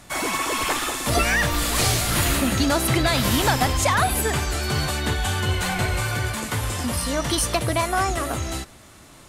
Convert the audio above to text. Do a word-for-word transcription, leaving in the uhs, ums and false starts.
敵の少ない今がチャンス。仕置きしてくれないなら